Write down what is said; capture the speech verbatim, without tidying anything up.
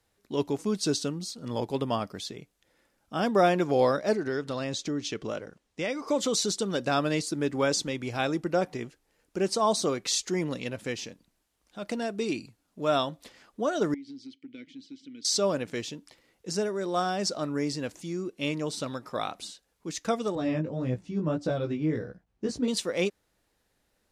Local Food Systems and Local Democracy. I'm Brian DeVore, editor of the Land Stewardship Letter. The agricultural system that dominates the Midwest may be highly productive, but it's also extremely inefficient. How can that be? Well, one of the reasons this production system is so inefficient is that it relies on raising a few annual summer crops, which cover the land only a few months out of the year. This means for eight